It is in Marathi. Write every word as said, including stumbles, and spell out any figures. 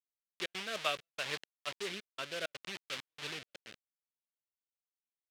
त्यांना बाबासाहेब असेही आदरार्थी संबोधले जाते.